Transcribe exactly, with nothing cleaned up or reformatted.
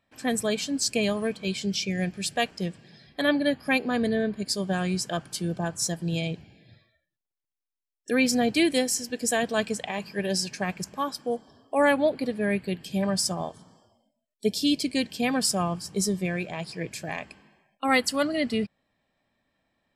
translation, scale, rotation, shear, and perspective, and I'm going to crank my minimum pixel values up to about seventy-eight. The reason I do this is because I'd like as accurate as the track as possible, or I won't get a very good camera solve. The key to good camera solves is a very accurate track. Alright, so what I'm going to do